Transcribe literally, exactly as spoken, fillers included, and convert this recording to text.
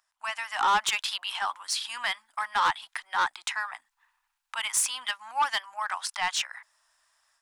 Whether the object he beheld was human or not he could not determine, but it seemed of more than mortal stature.